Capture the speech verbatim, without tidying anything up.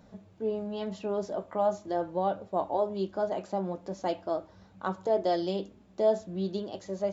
Premiums rose across the board for all vehicles except motorcycles after the latest bidding exercise